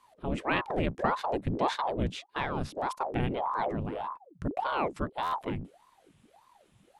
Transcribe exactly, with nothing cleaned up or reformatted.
I was rapidly approaching the condition in which Iris must have been in Wonderland, prepared for anything.